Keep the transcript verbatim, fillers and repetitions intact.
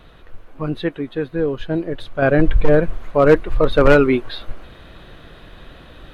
Once it reaches the ocean, its parents care for it for several weeks.